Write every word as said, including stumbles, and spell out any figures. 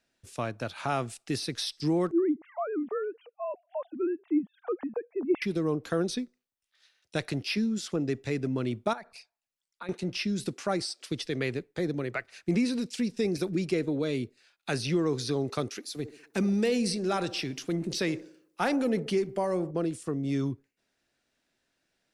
that have this extraordinary possibilities that can issue their own currency, that can choose when they pay the money back, and can choose the price at which they may pay the money back. I mean, these are the three things that we gave away as Eurozone countries. I mean, amazing latitude when you can say, I'm going to get, borrow money from you